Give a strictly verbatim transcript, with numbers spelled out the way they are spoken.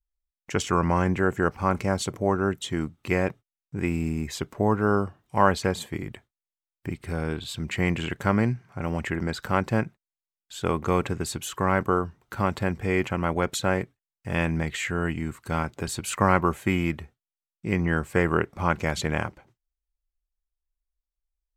Just a reminder, if you're a podcast supporter, to get the supporter R S S feed, because some changes are coming. I don't want you to miss content. So go to the subscriber content page on my website and make sure you've got the subscriber feed in your favorite podcasting app.